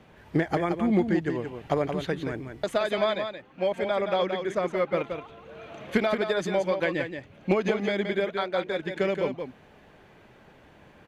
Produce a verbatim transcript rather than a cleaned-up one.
mais avant tout mon pays d'abord avant tout Sadio Mané. Sadio Mané moo finalu daaw Ligue des Champions perte final bi ci des moo ko gagné moo jël maire bi der Angleterre ci clubam